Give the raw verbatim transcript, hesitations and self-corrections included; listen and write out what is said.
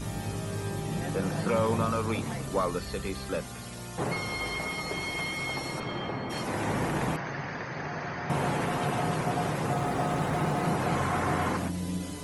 then thrown on a reef while the city slept.